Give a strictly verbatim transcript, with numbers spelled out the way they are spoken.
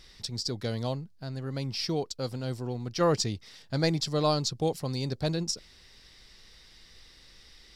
Still going on, and they remain short of an overall majority and may need to rely on support from the independents.